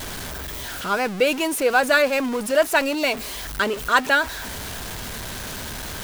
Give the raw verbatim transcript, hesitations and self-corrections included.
हांवें बेगीन सेवा जाय हें मुजरत सांगिल्लें, आनी आतां